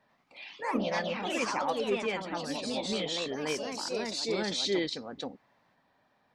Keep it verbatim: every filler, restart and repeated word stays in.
那你呢？你还会想要推荐他们什么面食类的吗？无论是什么种